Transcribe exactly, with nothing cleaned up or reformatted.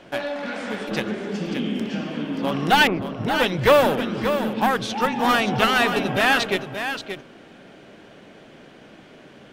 So nine, move and go. Hard straight line dive to the basket.